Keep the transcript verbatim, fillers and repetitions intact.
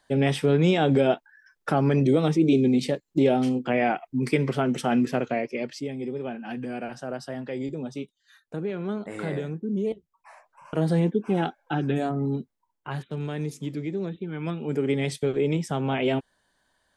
Yang Nashville ini agak common juga nggak sih di Indonesia, yang kayak mungkin perusahaan-perusahaan besar kayak K F C yang gitu kan ada rasa-rasa yang kayak gitu nggak sih? Tapi memang eh. kadang tuh dia rasanya tuh kayak ada yang asam manis gitu-gitu nggak sih memang untuk di Nashville ini, sama yang